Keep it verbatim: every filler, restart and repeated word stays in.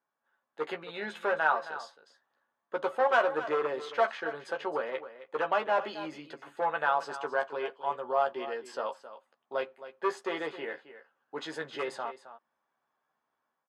that can be used for analysis. But the format of the data is structured in such a way that it might not be easy to perform analysis directly on the raw data itself, like this data here, which is in JSON.